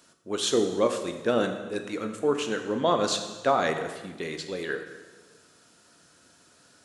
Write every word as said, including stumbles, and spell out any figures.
was so roughly done that the unfortunate Romanus died a few days later.